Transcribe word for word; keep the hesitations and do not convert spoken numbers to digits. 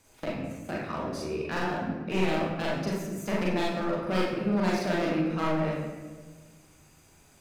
fix psychology. Um, you know, uh, just stepping back real quick, even when I started in college,